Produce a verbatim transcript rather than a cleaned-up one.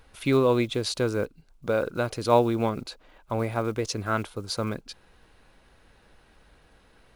Fuel only just does it, but that is all we want, and we have a bit in hand for the summit.